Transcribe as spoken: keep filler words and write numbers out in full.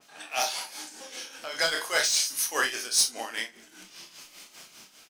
Uh, I've got a question for you this morning.